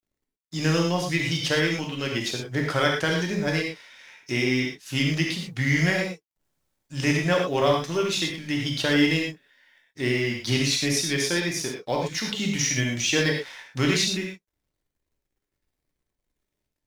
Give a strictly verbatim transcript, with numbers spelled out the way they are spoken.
inanılmaz bir hikaye moduna geçen ve karakterlerin hani e, filmdeki büyümelerine orantılı bir şekilde hikayenin e, gelişmesi vesairesi abi çok iyi düşünülmüş. Yani böyle şimdi